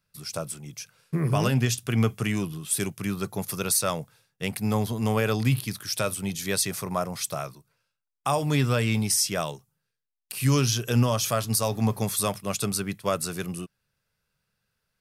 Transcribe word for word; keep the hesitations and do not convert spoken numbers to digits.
dos Estados Unidos. Uhum. Além deste primeiro período ser o período da Confederação, em que não, não era líquido que os Estados Unidos viessem a formar um Estado, há uma ideia inicial que hoje a nós faz-nos alguma confusão, porque nós estamos habituados a vermos